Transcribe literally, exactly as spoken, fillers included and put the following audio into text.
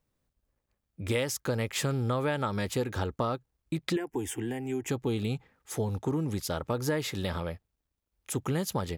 Gas connection नव्या नाम्याचेर घालपाक इतल्या पयसुल्ल्यान येवच्या पयलीं फोन करून विचारपाक जाय आशिल्लें हावें. चुकलेंच म्हाजें.